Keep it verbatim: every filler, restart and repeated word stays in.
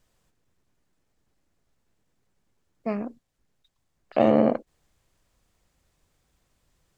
Kak, eh,